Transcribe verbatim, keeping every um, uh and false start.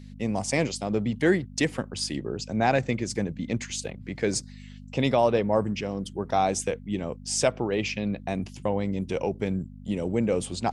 in Los Angeles now, they'll be very different receivers. And that I think is going to be interesting because Kenny Golladay, Marvin Jones were guys that, you know, separation and throwing into open, you know, windows was not